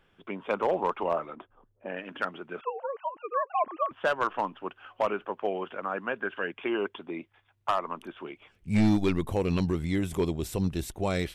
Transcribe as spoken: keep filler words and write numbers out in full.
is being sent over to Ireland uh, in terms of this. Several fronts with what is proposed, and I made this very clear to the Parliament this week. You will recall a number of years ago there was some disquiet